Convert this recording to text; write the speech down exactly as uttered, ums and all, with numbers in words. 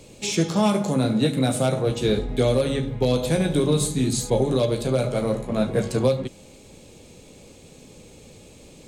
شکار کنند یک نفر را که دارای باطن درستی است با او رابطه برقرار کنند، ارتباط